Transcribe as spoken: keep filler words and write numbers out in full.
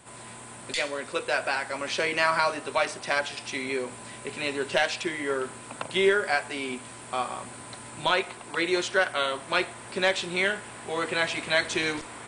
Again, we're going to clip that back. I'm going to show you now how the device attaches to you. It can either attach to your gear at the uh, mic radio strap, uh, mic connection here, or it can actually connect to